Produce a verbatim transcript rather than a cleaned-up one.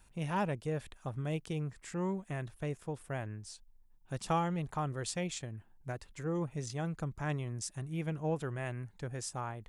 He had a gift of making true and faithful friends, a charm in conversation that drew his young companions and even older men to his side.